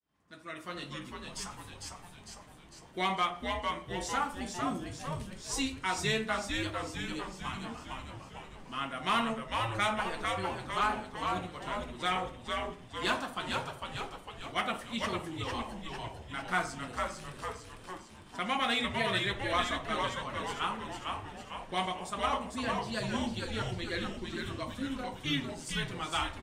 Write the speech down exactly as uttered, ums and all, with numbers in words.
na tunalifanya jiji kwamba usafi si agenda ya maandamano kama yatakavyofanya kwa taratibu zao yatafanya watafikisha ujumbe wao na kazi na kazi. Sambamba na hili pia inaendelea kuwasha kwamba kwa sababu pia njia nyingi pia tumejaribu kuzifunga ili zilete madhara.